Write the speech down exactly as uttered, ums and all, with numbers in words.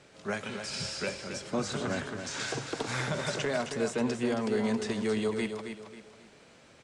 Records. Records. Lots of records. Straight after this interview, I'm going into Yo Yogi.